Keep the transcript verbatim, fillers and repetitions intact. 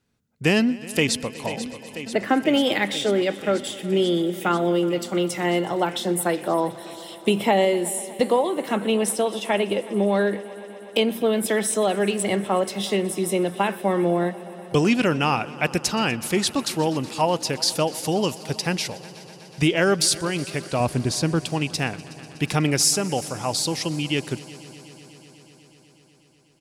Then Facebook called. The company actually approached me following the twenty ten election cycle because the goal of the company was still to try to get more influencers, celebrities, and politicians using the platform more. Believe it or not, at the time, Facebook's role in politics felt full of potential. The Arab Spring kicked off in December twenty ten, becoming a symbol for how social media could